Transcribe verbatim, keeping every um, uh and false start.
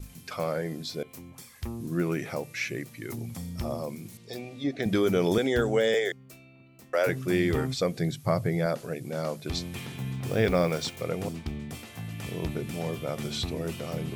times that really help shape you. Um, and you can do it in a linear way, or radically, or if something's popping out right now, just lay it on us. But I want a little bit more about the story behind it.